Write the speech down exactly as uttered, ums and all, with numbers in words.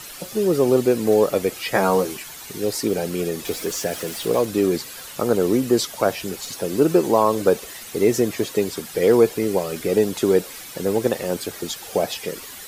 Hopefully it was a little bit more of a challenge. And you'll see what I mean in just a second. So what I'll do is I'm going to read this question. It's just a little bit long, but it is interesting, so bear with me while I get into it, and then we're going to answer his question.